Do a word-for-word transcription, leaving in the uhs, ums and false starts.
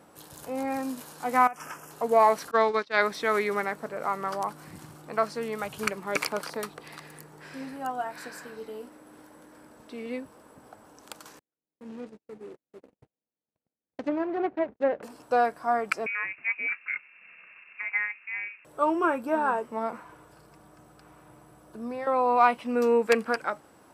And I got a wall scroll, which I will show you when I put it on my wall. And I'll show you my Kingdom Hearts posters. Here's the All Access D V D. Do you do? And here's the tribute. I think I'm gonna put the the cards in. Oh my god. What? The mural I can move and put up